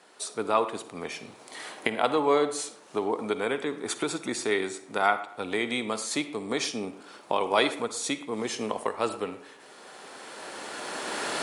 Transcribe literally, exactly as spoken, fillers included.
without his permission. In other words, the, the narrative explicitly says that a lady must seek permission, or a wife must seek permission of her husband